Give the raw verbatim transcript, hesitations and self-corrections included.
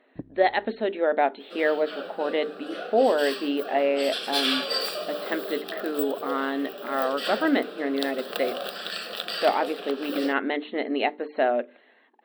The episode you are about to hear was recorded before the uh, um, attempted coup on our government here in the United States. So obviously we do not mention it in the episode.